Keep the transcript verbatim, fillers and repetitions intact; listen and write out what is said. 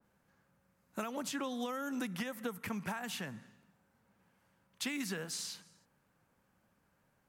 And I want you to learn the gift of compassion. Jesus